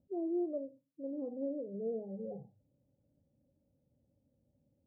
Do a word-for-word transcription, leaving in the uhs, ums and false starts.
ใช่มันมันทำให้หนูเหนื่อยอ่ะ